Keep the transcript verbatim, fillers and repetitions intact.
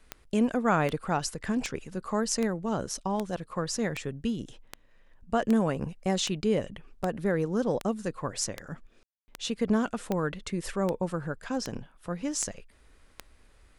In a ride across the country, the Corsair was all that a Corsair should be. But knowing, as she did, but very little of the Corsair, she could not afford to throw over her cousin for his sake.